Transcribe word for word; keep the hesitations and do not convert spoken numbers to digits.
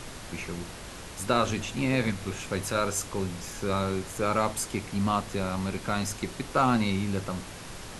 by się zdarzyć, nie wiem, tu szwajcarsko, arabskie klimaty, amerykańskie, pytanie ile tam